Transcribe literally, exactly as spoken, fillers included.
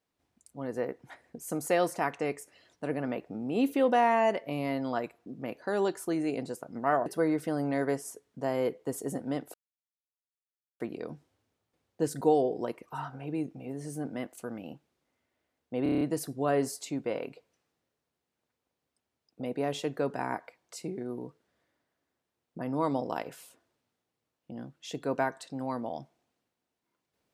what is it? Some sales tactics that are going to make me feel bad and like make her look sleazy and just like, Marr. It's where you're feeling nervous that this isn't meant for you. This goal, like, oh, maybe, maybe this isn't meant for me. Maybe this was too big. Maybe I should go back to my normal life. You know, should go back to normal.